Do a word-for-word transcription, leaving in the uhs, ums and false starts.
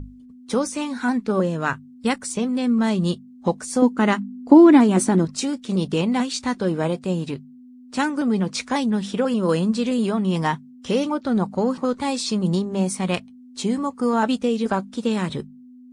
朝鮮半島へは約せんねんまえに北宋から高麗朝の中期に伝来したと言われている。チャングムの誓いのヒロインを演じるイ・ヨンエが、警護との広報大使に任命され、注目を浴びている楽器である。